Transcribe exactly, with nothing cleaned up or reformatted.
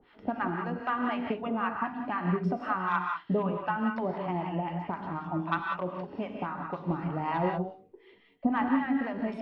สนามเลือกตั้งในทุกเวลาถ้ามีการยุบสภาโดยตั้งตัวแทนและสาขาของพรรคครบทุกเขตตามกฎหมายแล้วขณะที่นายเฉลิมชัย